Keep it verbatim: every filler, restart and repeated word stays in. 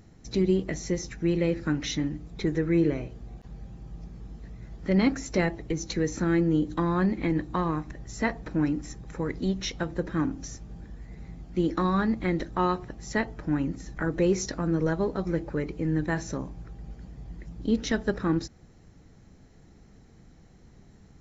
Duty Assist Relay function to the relay. The next step is to assign the on and off set points for each of the pumps. The on and off set points are based on the level of liquid in the vessel. Each of the pumps